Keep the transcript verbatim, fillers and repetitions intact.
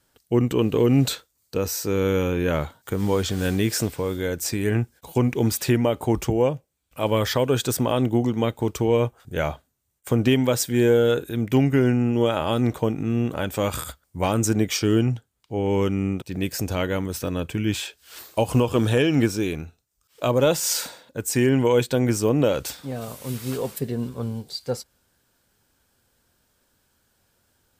und, und, und. Das äh, ja, können wir euch in der nächsten Folge erzählen. Rund ums Thema KOTOR. Aber schaut euch das mal an, googelt mal KOTOR. Ja, von dem, was wir im Dunkeln nur erahnen konnten, einfach wahnsinnig schön. Und die nächsten Tage haben wir es dann natürlich auch noch im Hellen gesehen. Aber das erzählen wir euch dann gesondert. Ja, und wie, ob wir den, und das